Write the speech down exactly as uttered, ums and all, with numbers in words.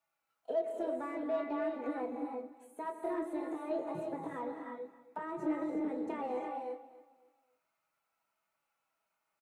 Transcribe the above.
एक सौ बानवे डाकघर, सत्रह सरकारी अस्पताल, पांच नगर पंचायत,